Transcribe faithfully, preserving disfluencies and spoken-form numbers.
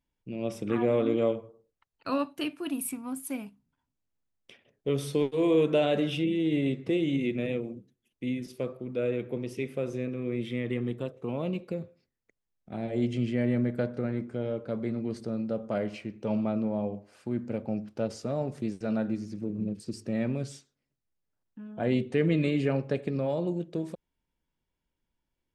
Nossa, legal, Aí legal. eu optei por isso, e você? Eu sou da área de T I, né? Eu fiz faculdade, eu comecei fazendo engenharia mecatrônica. Aí de engenharia mecatrônica acabei não gostando da parte tão manual. Fui para computação, fiz análise e desenvolvimento de sistemas. Hum, Aí terminei já um tecnólogo, estou